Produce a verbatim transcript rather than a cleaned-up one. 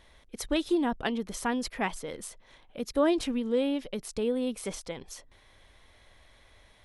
It's waking up under the sun's caresses. It's going to relive its daily existence.